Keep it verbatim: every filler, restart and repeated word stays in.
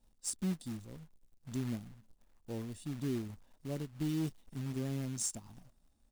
Speak evil, do none, or if you do, let it be in grand style.